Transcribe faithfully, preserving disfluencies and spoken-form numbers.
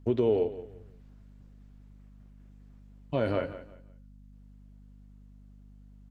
ほど。はいはい。